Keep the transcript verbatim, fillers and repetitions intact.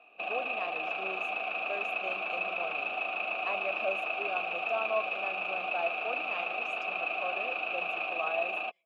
forty-niners news, first thing in the morning. I'm your host, Brianna McDonald, and I'm joined by forty-niners team reporter, Lindsay Polaris,